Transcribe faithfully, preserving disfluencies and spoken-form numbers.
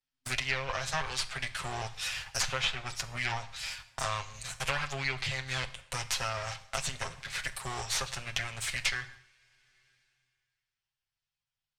video. I thought it was pretty cool, especially with the wheel. Um, I don't have a wheel cam yet, but uh, I think that would be pretty cool, something to do in the future.